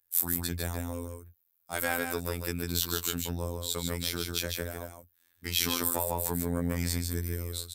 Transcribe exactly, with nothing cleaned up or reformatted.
free to download. I've added the link in the description below, so make sure to check it out. Be sure to follow for more amazing videos.